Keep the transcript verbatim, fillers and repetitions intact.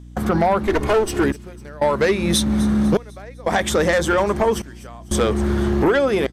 aftermarket upholstery to put in their R Vs. Winnebago actually has their own upholstery shop. So really an